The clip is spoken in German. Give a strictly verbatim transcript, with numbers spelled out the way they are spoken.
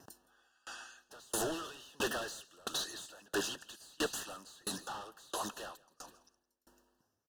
Das wohlriechende Geißblatt ist eine beliebte Zierpflanze in Parks und Gärten.